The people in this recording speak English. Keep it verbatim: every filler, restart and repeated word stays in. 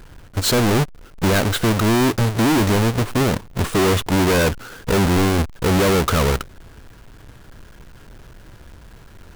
And suddenly, the atmosphere grew as blue again as before. The forest grew red and green and yellow-colored.